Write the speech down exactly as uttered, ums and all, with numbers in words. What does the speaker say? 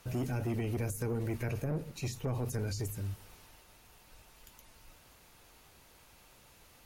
Adi begira zegoen bitartean, txistua jotzen hasi zen.